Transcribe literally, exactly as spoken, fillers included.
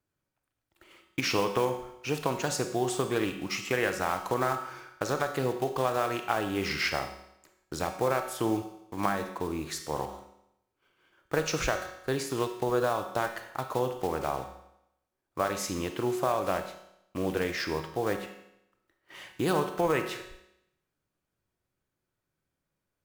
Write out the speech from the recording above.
Išlo o to, že v tom čase pôsobili učitelia zákona a za takého pokladali aj Ježiša, za poradcu v majetkových sporoch. Prečo však Kristus odpovedal tak, ako odpovedal? Vari si netrúfal dať múdrejšiu odpoveď? Jeho odpoveď